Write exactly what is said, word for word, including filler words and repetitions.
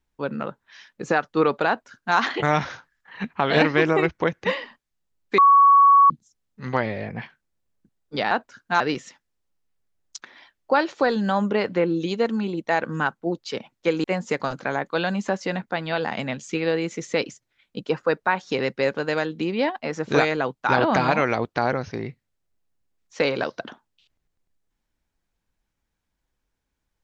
Bueno, no, ese es Arturo Prat. Ah, Ah, a ver, ve la respuesta. Bueno, ya, ah, dice. ¿Cuál fue el nombre del líder militar mapuche que licencia contra la colonización española en el siglo dieciséis y que fue paje de Pedro de Valdivia? Ese la, fue Lautaro, ¿o Lautaro, no? Lautaro, sí. Sí, Lautaro.